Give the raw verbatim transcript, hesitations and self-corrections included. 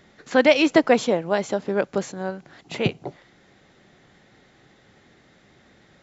So that is the question. What is your favourite personal trait?